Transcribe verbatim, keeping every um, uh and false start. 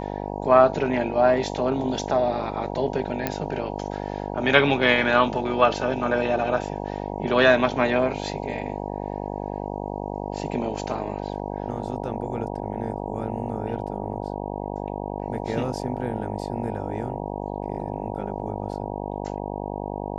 cuatro, ni el Vice, todo el mundo estaba a tope con eso, pero pff, a mí era como que me daba un poco igual, ¿sabes? No le veía la gracia. Y luego ya de más mayor sí que sí que me gustaba más. No, yo tampoco los terminé de jugar al mundo abierto nomás. Me quedaba siempre en la misión del avión, que nunca le pude pasar.